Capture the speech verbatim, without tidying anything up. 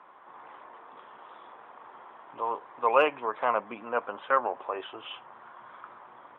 The, the legs were kind of beaten up in several places.